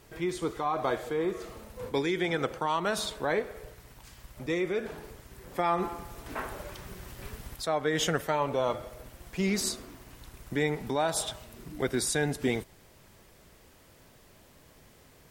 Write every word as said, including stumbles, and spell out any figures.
Peace with God by faith, believing in the promise, right? David found salvation or found uh, peace, being blessed with his sins being